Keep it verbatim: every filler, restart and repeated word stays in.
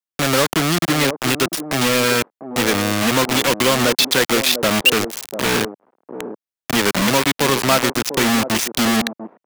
W tym roku nigdy nie, nie, nie, nie wiem, nie mogli oglądać czegoś tam przez, nie wiem, nie mogli porozmawiać ze swoimi bliskimi,